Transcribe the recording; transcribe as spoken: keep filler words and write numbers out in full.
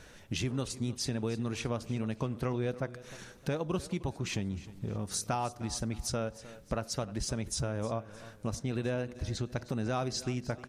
živnostníci, nebo jednoduše vás nikdo nekontroluje, tak to je obrovský pokušení. Jo? Vstát, kdy se mi chce, pracovat, kdy se mi chce. Jo? A vlastně lidé, kteří jsou takto nezávislí, tak